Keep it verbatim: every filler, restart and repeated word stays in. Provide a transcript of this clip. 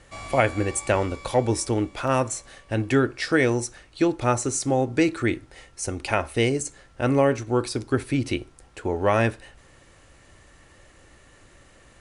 Five minutes down the cobblestone paths and dirt trails, you'll pass a small bakery, some cafes, and large works of graffiti to arrive